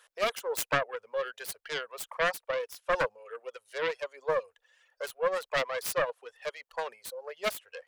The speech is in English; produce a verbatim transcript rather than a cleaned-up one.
The actual spot where the motor disappeared was crossed by its fellow motor with a very heavy load, as well as by myself with heavy ponies only yesterday.